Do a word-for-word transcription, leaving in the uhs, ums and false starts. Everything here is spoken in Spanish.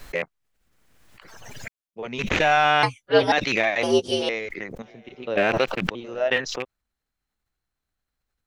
bonita problemática y que un científico de datos te puede ayudar en eso.